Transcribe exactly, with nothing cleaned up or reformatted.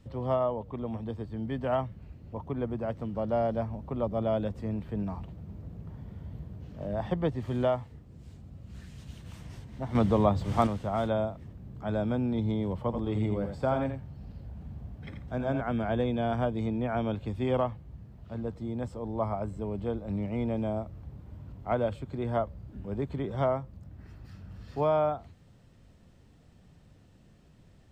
وكل محدثة بدعة وكل بدعة ضلالة وكل ضلالة في النار. أحبتي في الله، نحمد الله سبحانه وتعالى على منه وفضله وإحسانه أن أنعم علينا هذه النعم الكثيرة التي نسأل الله عز وجل أن يعيننا على شكرها وذكرها